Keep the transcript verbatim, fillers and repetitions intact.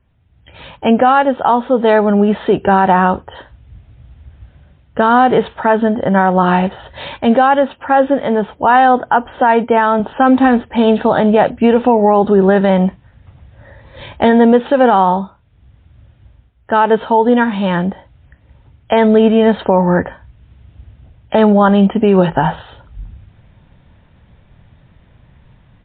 And God is also there when we seek God out. God is present in our lives. And God is present in this wild, upside down, sometimes painful, and yet beautiful world we live in. And in the midst of it all, God is holding our hand and leading us forward and wanting to be with us.